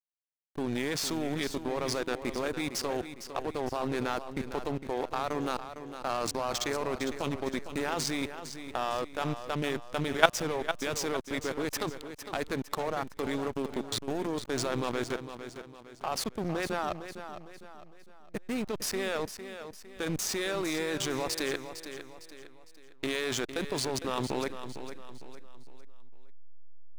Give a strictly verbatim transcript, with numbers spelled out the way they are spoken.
Tu nie sú, je tu dôraz aj na tých Levícov a potom hlavne na tých potomkov Árona, a zvlášť jeho rodinu, oni boli kňazi a tam, tam, je, tam je viacero, viacero príbehov. Je tam aj ten Korah, ktorý urobil tú vzbúru, to je zaujímavé. A sú tu mená. Nie je to cieľ. Ten cieľ je, že vlastne je, že tento zoznam